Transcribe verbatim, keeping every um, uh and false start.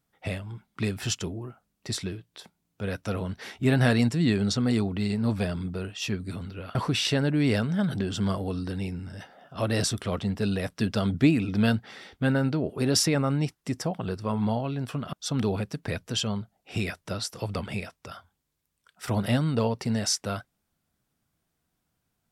Hem blev för stor till slut, berättar hon i den här intervjun som är gjord i november tjugohundra. Kanske känner du igen henne, du som har åldern inne? Ja, det är såklart inte lätt utan bild, men, men ändå. I det sena nittiotalet var Malin från, som då hette Pettersson, hetast av de heta. Från en dag till nästa